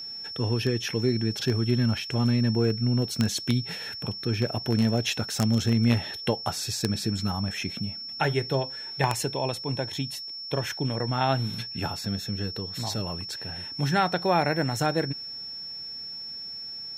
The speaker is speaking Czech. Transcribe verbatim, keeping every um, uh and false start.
toho, že je člověk dvě, tři hodiny naštvaný nebo jednu noc nespí, protože a poněvadž, tak samozřejmě to asi si myslím známe všichni. A je to, dá se to alespoň tak říct, trošku normální? Já si myslím, že je to zcela no. lidské. Možná taková rada na závěr.